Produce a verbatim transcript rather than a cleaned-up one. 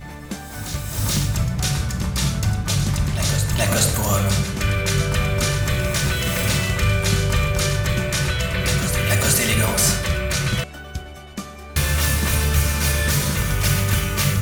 La Coste pour hommes. La Coste élégance.